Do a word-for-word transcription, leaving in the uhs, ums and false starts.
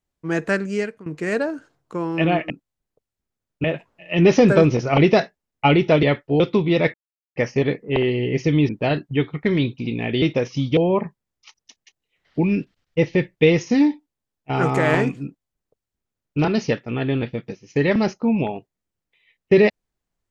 Metal Gear, ¿con qué era? Con Era en en ese Metal... entonces, ahorita, ahorita, ahorita, yo tuviera que hacer eh, ese mismo tal, yo creo que me inclinaría ahorita, si yo por un F P S, Ok, ah, no, no es cierto, no haría un F P S, sería más como, sería